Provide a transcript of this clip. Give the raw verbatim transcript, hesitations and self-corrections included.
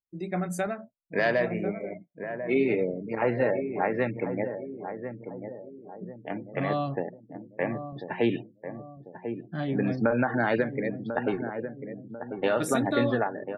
دي كمان سنة لا لا دي لا لا دي دي عايزة عايزة إمكانيات عايزة إمكانيات إمكانيات اه فاهم مستحيلة مستحيلة ايوه ايوه بالنسبة لنا إحنا عايزة إمكانيات مستحيلة هي بس أصلا انت هتنزل على